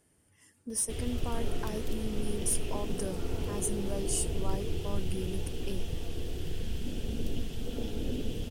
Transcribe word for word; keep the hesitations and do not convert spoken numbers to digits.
The second part, that is, means "of the", as in Welsh "y" or Gaelic "a".